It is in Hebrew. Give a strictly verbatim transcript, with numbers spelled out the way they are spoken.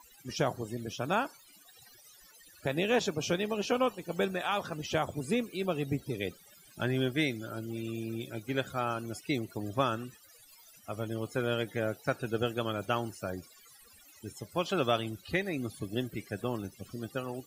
חמישה אחוזים בשנה. כנראה שבשנים הראשונות נקבל מעל חמישה אחוזים אם הריבית תרד. אני מבין, אני אגיד לך, אני מסכים כמובן, אבל אני רוצה לרגע קצת לדבר גם על הדאונסייד. בסופו של דבר, אם כן היינו סוגרים פיקדון לטווחים יותר ארוכים,